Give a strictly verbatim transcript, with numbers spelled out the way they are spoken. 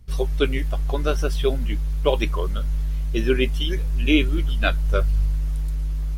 être obtenu par condensation du chlordécone et de l'éthyllévulinate.